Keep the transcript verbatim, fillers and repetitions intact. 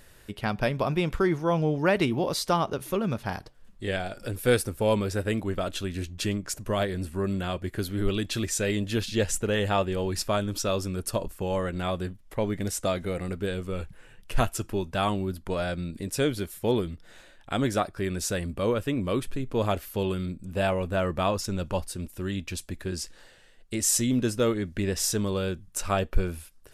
campaign, but I'm being proved wrong already. What a start that Fulham have had. Yeah, and first and foremost, I think we've actually just jinxed Brighton's run now, because we were literally saying just yesterday how they always find themselves in the top four, and now they're probably going to start going on a bit of a catapult downwards. But um, in terms of Fulham, I'm exactly in the same boat. I think most people had Fulham there or thereabouts in the bottom three, just because it seemed as though it would be a similar type of